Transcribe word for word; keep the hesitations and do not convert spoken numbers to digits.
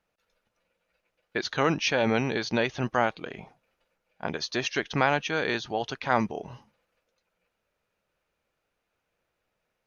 Its current chairman is Nathan Bradley, and its district manager is Walter Campbell.